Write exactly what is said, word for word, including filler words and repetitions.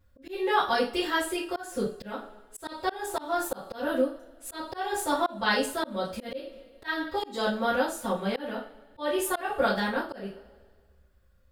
ଭିନ୍ନ ଐତିହାସିକ ସୂତ୍ର ସତରଶହ ସତରରୁ ସତରଶହ ବାଇଶ ମଧ୍ୟରେ ତାଙ୍କ ଜନ୍ମର ସମୟର ପରିସର ପ୍ରଦାନ କରି